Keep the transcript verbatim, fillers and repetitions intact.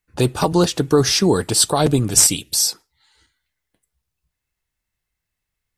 They published a brochure describing the seeps.